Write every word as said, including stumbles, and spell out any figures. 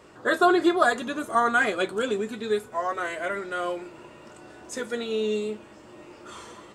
There's so many people. I could do this all night. Like, really, we could do this all night. I don't know. Tiffany,